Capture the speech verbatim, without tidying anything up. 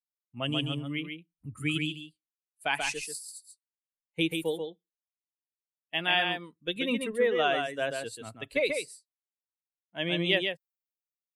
money-hungry, greedy, fascist, hateful, and I'm beginning to realize that's just not the case. I mean, yes,